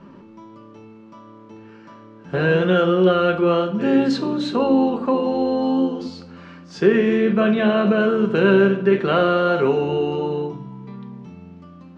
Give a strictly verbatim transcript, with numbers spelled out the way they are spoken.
En el agua de sus ojos se bañaba el verde claro.